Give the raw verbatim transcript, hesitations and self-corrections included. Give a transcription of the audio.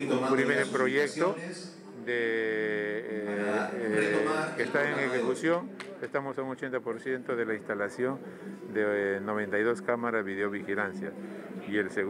un primer proyecto de, eh, eh, que está en ejecución. Estamos a un ochenta por ciento de la instalación de eh, noventa y dos cámaras de videovigilancia y el segundo